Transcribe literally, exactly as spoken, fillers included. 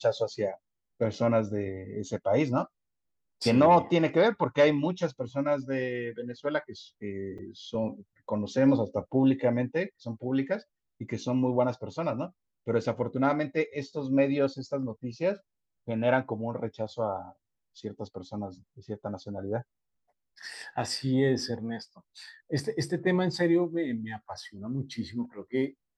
rechazo hacia personas de ese país, ¿no? Que sí. No tiene que ver porque hay muchas personas de Venezuela que, que son, que conocemos hasta públicamente, que son públicas y que son muy buenas personas, ¿no? Pero desafortunadamente estos medios, estas noticias, generan como un rechazo a ciertas personas de cierta nacionalidad. Así es, Ernesto. Este, este tema en serio me, me apasiona muchísimo. Creo que